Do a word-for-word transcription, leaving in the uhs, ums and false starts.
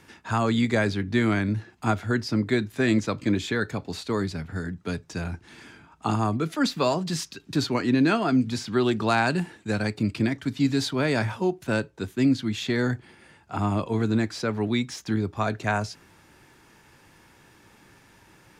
how you guys are doing. I've heard some good things. I'm going to share a couple stories I've heard, but uh, uh, but first of all, just just want you to know I'm just really glad that I can connect with you this way. I hope that the things we share uh, over the next several weeks through the podcast